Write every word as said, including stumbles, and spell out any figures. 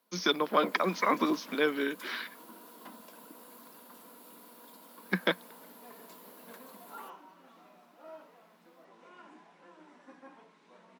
Das ist ja nochmal ein ganz anderes Level.